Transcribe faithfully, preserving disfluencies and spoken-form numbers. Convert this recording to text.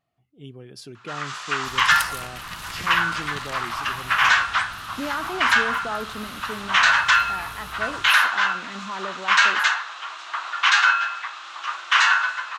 anybody that's sort of going through this uh, change in their bodies that they haven't covered? Yeah, I think it's worthwhile to mention that uh, athletes um, and high-level athletes